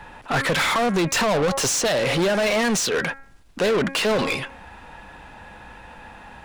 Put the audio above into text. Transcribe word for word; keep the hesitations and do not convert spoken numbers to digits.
I could hardly tell what to say, yet I answered. They would kill me.